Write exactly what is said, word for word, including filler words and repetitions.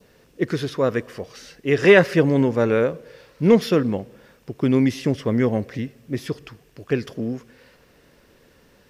et que ce soit avec force. Et réaffirmons nos valeurs, non seulement pour que nos missions soient mieux remplies, mais surtout pour qu'elles trouvent